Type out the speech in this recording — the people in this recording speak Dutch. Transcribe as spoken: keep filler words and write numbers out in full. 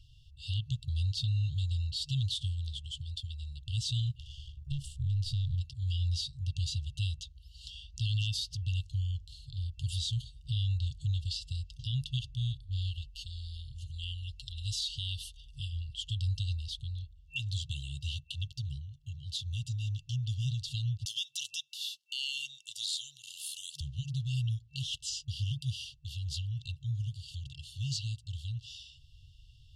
help ik mensen met een stemmingstoornis, dus mensen met een depressie of mensen met manische depressiviteit. Daarnaast ben ik ook uh, professor aan de Universiteit Antwerpen, waar ik uh, voornamelijk les geef aan studentengeneeskunde. En dus ben jij de geknipte man om ons mee te nemen in de wereld van Twintertip. En het is zomervreugde. Worden wij nu echt gelukkig van zon en ongelukkig voor de afwezigheid ervan?